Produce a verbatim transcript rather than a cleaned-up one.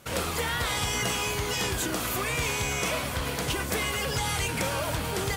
Diving into free, you're feeling letting go.